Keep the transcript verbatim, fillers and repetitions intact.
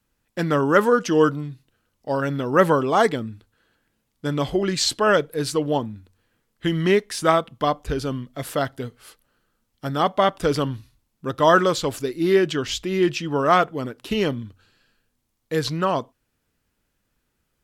in the River Jordan or in the River Lagan, then the Holy Spirit is the one who makes that baptism effective. And that baptism, regardless of the age or stage you were at when it came, is not